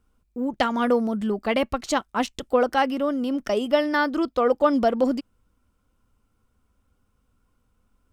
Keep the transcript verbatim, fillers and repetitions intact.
ಊಟ ಮಾಡೋ ಮೊದ್ಲು ಕಡೇಪಕ್ಷ ಅಷ್ಟ್ ಕೊಳಕಾಗಿರೋ ನಿಮ್ ಕೈಗಳ್ನಾದ್ರೂ ತೊಳ್ಕೊಂಡ್ ಬರ್ಬಹುದಿ.